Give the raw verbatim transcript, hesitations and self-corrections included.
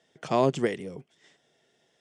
College Radio.